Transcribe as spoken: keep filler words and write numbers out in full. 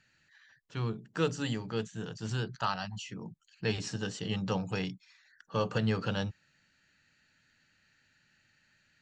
就各自有各自的，只是打篮球类似这些运动会和朋友可能